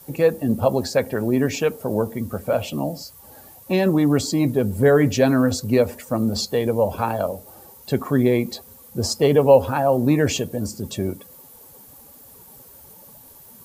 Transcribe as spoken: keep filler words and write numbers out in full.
in public sector leadership for working professionals. And we received a very generous gift from the state of Ohio to create the State of Ohio Leadership Institute,